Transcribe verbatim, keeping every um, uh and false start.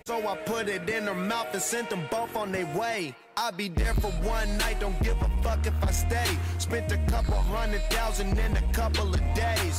So I put it in her mouth and sent them both on their way. I'll be there for one night, don't give a fuck if I stay. Spent a couple hundred thousand in a couple of days.